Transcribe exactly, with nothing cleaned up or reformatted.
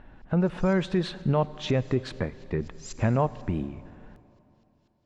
and the first is not yet expected, cannot be.